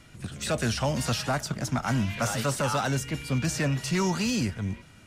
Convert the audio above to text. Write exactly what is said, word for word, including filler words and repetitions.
Ich glaube, wir schauen uns das Schlagzeug erstmal an, was es da so alles gibt. So ein bisschen Theorie.